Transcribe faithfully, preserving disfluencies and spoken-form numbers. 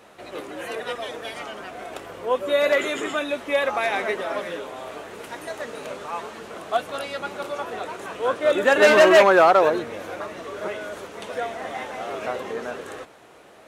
okay ready everyone look here भाई आगे जाओ बस करो ये बंद कर दो ना फिलहाल ओके इधर इधर मजा आ रहा भाई